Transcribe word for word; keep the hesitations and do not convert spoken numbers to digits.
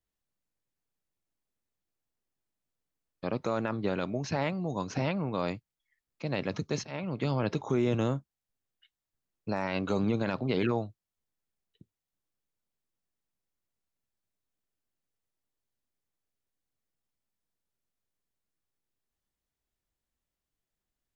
Trời đất ơi, năm giờ là muốn sáng, muốn gần sáng luôn rồi. Cái này là thức tới sáng luôn chứ không phải là thức khuya nữa. Là gần như ngày nào cũng vậy luôn.